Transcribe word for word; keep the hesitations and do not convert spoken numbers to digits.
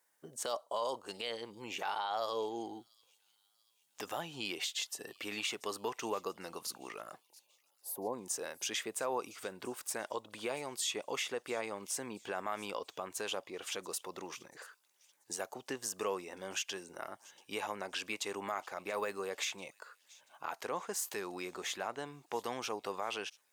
co ogniem ział. Dwaj jeźdźcy pieli się po zboczu łagodnego wzgórza. Słońce przyświecało ich wędrówce, odbijając się oślepiającymi plamami od pancerza pierwszego z podróżnych. Zakuty w zbroję mężczyzna jechał na grzbiecie rumaka, białego jak śnieg, a trochę z tyłu jego śladem podążał towarzysz